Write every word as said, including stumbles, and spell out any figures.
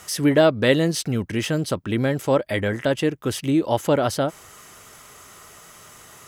Maxvida balanced nutrition supplement for ऍडल्टाचेर कसलीय offer आसा ?